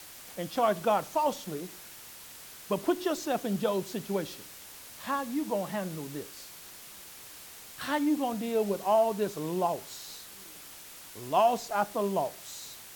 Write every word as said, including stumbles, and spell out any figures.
and charge God falsely, but put yourself in Job's situation. How you going to handle this? How you going to deal with all this loss? Loss after loss.